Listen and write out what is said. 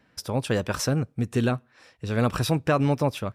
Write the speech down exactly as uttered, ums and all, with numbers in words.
restaurant, tu vois, il y a personne, mais t'es là. Et j'avais l'impression de perdre mon temps, tu vois.